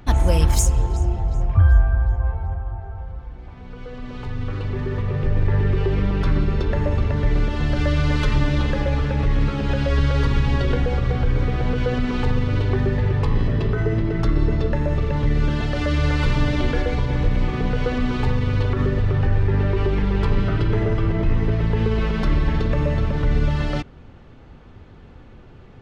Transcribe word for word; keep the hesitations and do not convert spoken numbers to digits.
Waves.